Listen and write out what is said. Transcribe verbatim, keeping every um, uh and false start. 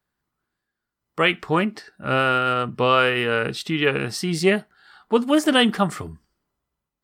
Breakpoint uh, by uh, Studio Anesthesia. What, where's the name come from?